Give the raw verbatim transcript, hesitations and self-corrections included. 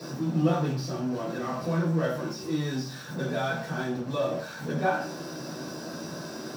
loving someone, and our point of reference is the God kind of love. The God